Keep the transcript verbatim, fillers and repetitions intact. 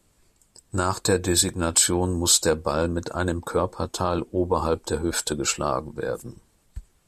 Nach der Designation muss der Ball mit einem Körperteil oberhalb der Hüfte geschlagen werden.